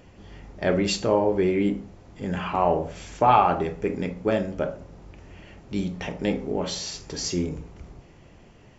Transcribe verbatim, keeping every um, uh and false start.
Every store varied in how far their picnic went but the technique was the same